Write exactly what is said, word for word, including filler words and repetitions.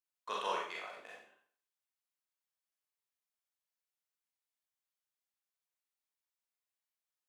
Toiviainen.